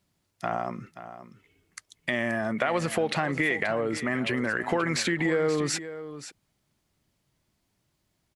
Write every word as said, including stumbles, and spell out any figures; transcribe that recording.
Um, um, and that was a full-time gig. I was managing their recording studios.